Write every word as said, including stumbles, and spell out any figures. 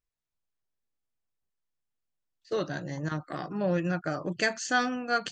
そうだね。なんか、もうなんかお客さんが来